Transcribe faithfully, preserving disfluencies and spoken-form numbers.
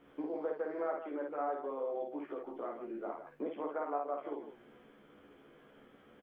un veterinar cine să aibă o pușcă cu tranquilizant. Nici măcar la Brașov.